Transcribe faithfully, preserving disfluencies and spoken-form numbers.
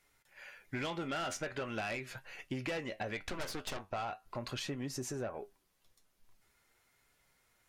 Le lendemain, à SmackDown Live, il gagne avec Tommaso Ciampa contre Sheamus et Cesaro.